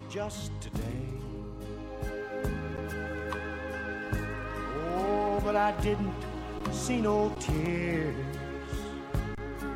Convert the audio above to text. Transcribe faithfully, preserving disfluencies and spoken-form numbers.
just today. Oh, but I didn't see no tears